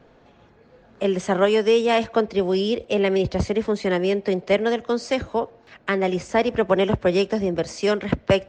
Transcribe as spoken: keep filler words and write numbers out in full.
El desarrollo de ella es contribuir en la administración y funcionamiento interno del Consejo, analizar y proponer los proyectos de inversión respecto